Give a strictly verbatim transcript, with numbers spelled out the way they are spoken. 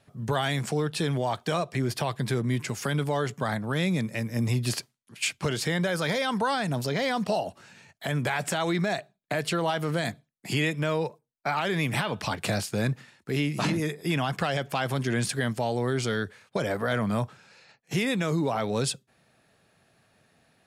Brian Fullerton walked up. He was talking to a mutual friend of ours, Brian Ring, and and and he just put his hand out. He's like, hey, I'm Brian. I was like, hey, I'm Paul. And that's how we met at your live event. He didn't know. I didn't even have a podcast then, but he, he you know, I probably had five hundred Instagram followers or whatever. I don't know. He didn't know who I was.